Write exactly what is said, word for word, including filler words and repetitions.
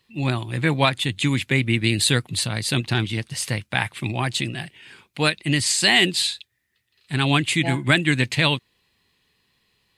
Well, if you watch a Jewish baby being circumcised, sometimes you have to step back from watching that. But in a sense, and I want you yeah. to render the tale,